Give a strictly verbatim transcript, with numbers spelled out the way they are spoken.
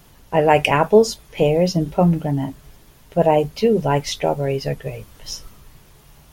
I like apples, pears and pomegranate, but I do like strawberries or grapes.